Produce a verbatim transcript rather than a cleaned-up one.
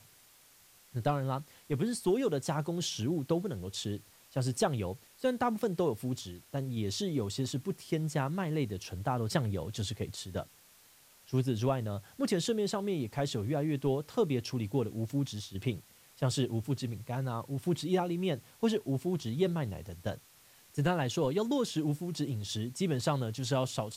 那当然啦，也不是所有的加工食物都不能够吃，像是酱油，虽然大部分都有麸质，但也是有些是不添加麦类的纯大豆酱油，这是可以吃的。除此之外呢，目前市面上面也开始有越来越多特别处理过的无麸质食品，像是无麸质饼干啊、无麸质意大利面或是无麸质燕麦奶等等。简单来说，要落实无麸质饮食，基本上呢就是要少